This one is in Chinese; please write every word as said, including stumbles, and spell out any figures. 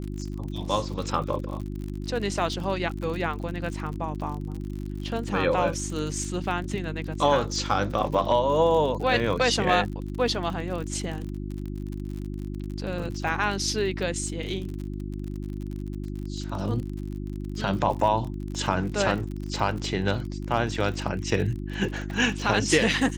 蚕宝宝什么蚕宝宝？就你小时候养有养过那个蚕宝宝吗？春蚕到死丝方尽的那个蚕。哦，蚕宝宝哦，为为什么为什么很有钱？这答案是一个谐音。蚕蚕宝宝，蚕蚕蚕钱呢？他很喜欢蚕钱，蚕钱。